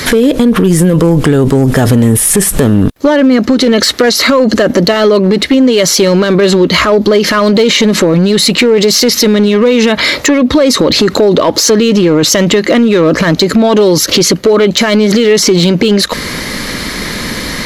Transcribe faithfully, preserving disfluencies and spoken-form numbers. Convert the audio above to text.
fair and reasonable global governance system. Vladimir Putin expressed hope that the dialogue between the S C O members would help lay foundation for a new security system in Eurasia to replace what he called obsolete Eurocentric and Euro-Atlantic models. He supported Chinese leader Xi Jinping's